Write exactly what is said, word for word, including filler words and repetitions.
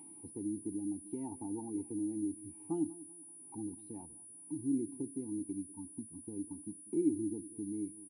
la stabilité de la matière, enfin bon, les phénomènes les plus fins qu'on observe, vous les traitez en mécanique quantique, en théorie quantique, et vous obtenez